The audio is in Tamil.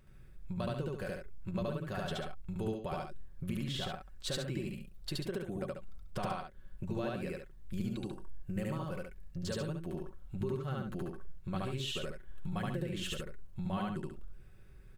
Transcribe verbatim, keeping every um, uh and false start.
பந்தோகர், பவன் காஜா, போபால், விதிஷா, சந்தேரி, சித்திரகூடம், தார், குவாலியர், இந்தூர், நெமாவர், ஜபல்பூர், புர்ஹான்பூர், மகேஸ்வர், மண்டலேஸ்வர், மாண்டூர்.